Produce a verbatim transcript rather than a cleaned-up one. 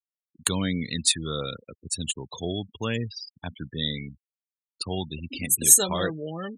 going into a, a potential cold place after being told that he can't get a part. Somewhere warm?